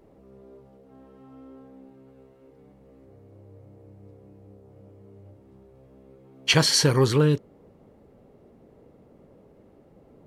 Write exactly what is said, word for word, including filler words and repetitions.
Čas se rozlétá.